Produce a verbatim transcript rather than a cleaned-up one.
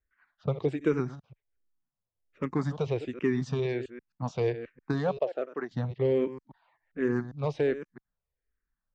Son cositas, as- son cositas así que dices, no sé, te llega a pasar, por ejemplo, eh, no sé,